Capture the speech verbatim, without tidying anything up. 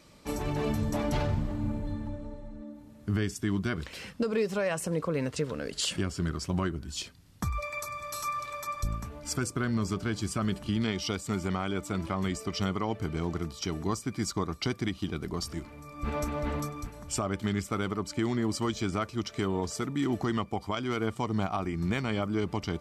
Vesti u devet. Dobro jutro, ja sam Nikolina Trivunović. Ja sam Miroslav Vojvodić. Sve spremno za treći samit Kine i šesnaest zemalja centralne i istočne Evrope. Beograd će ugostiti skoro četiri hiljade gostiju. Savet ministara Evropske unije usvojit će zaključke o Srbiji u kojima pohvaljuje reforme, ali ne najavljuje početak